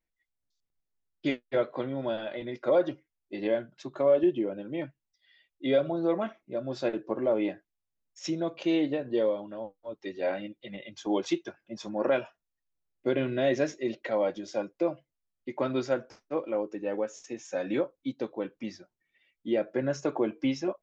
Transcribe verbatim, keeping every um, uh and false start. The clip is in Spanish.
que iba con mi mamá en el caballo. Ella iba en su caballo, yo iba en el mío. Íbamos normal, íbamos a ir por la vía, sino que ella llevaba una botella en, en, en su bolsito, en su morral. Pero en una de esas el caballo saltó, y cuando saltó la botella de agua se salió y tocó el piso. Y apenas tocó el piso,